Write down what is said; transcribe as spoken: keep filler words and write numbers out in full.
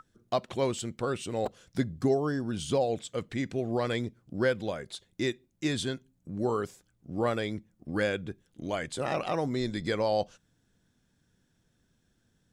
up close and personal the gory results of people running red lights. It isn't worth running red lights. And I, I don't mean to get all